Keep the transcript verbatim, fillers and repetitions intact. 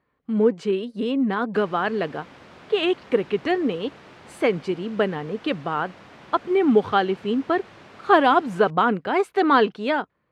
مجھے یہ ناگوار لگا کہ ایک کرکٹر نے سنچری بنانے کے بعد اپنے مخالفین پر خراب زبان کا استعمال کیا۔